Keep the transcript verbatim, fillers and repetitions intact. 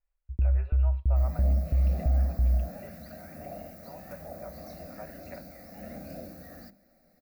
La résonance paramagnétique est pratique et exclut l'existence d'intermédiaires radicales.